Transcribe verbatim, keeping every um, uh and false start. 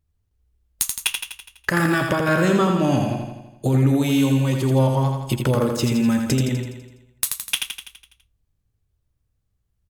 Kana pa larema mo olwiyo ngwec woko i poto ceng matin.